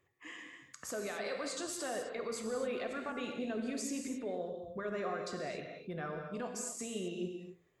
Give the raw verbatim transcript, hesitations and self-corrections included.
So yeah, it was just a, it was really, everybody, you know, you see people where they are today, you know, you don't see